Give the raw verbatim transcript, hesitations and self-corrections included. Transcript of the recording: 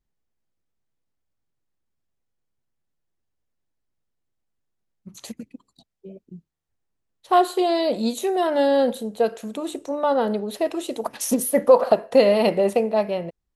두 도시. 사실 이 주면은 진짜 두 도시뿐만 아니고 세 도시도 갈 수 있을 것 같아. 내 생각에는.